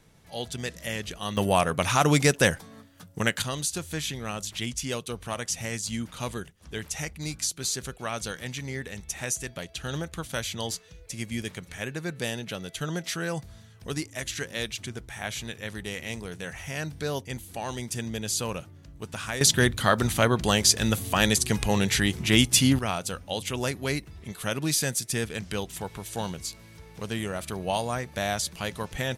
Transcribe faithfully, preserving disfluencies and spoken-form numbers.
ultimate edge on the water. But how do we get there? When it comes to fishing rods, J T Outdoor Products has you covered. Their technique-specific rods are engineered and tested by tournament professionals to give you the competitive advantage on the tournament trail or the extra edge to the passionate everyday angler. They're hand-built in Farmington, Minnesota. With the highest grade carbon fiber blanks and the finest componentry, J T rods are ultra lightweight, incredibly sensitive, and built for performance. Whether you're after walleye, bass, pike, or panfish,